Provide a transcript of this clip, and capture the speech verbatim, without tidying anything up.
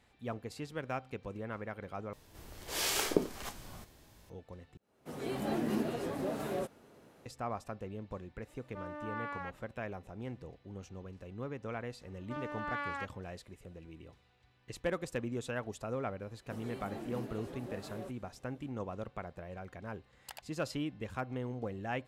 y aunque sí es verdad que podrían haber agregado algo o conectividad, está bastante bien por el precio que mantiene como oferta de lanzamiento, unos noventa y nueve dólares en el link de compra que os dejo en la descripción del vídeo. Espero que este vídeo os haya gustado, la verdad es que a mí me parecía un producto interesante y bastante innovador para traer al canal. Si es así, dejadme un buen like